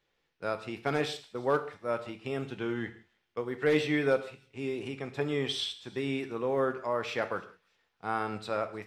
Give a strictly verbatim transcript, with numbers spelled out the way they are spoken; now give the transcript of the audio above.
that he finished the work that he came to do. But we praise you that he, he continues to be the Lord our shepherd. And uh, we